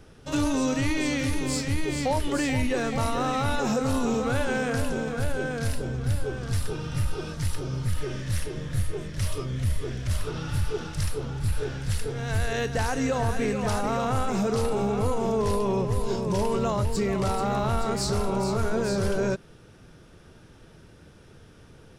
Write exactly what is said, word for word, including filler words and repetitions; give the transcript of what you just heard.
عمري يا محرومه دریا بین محروم مولاتی معصومه